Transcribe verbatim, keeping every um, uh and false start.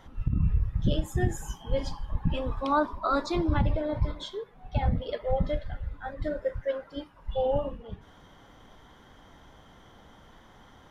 Cases which involve urgent medical attention can be aborted until the twenty-four weeks.